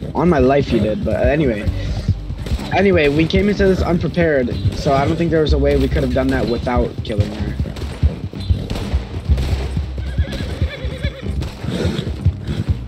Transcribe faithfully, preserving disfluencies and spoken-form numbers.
On my life you did, but anyway. Anyway, we came into this unprepared, so I don't think there was a way we could have done that without killing her.